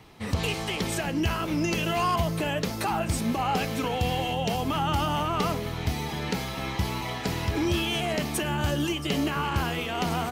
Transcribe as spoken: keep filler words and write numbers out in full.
Inte namn i raket kosmodroma. Niet lite naja.